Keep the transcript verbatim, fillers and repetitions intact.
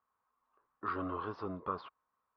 Je ne raisonne pas.